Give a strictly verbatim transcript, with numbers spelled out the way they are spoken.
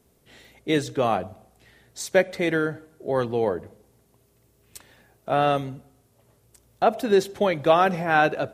is God, spectator or Lord? Um, up to this point, God had a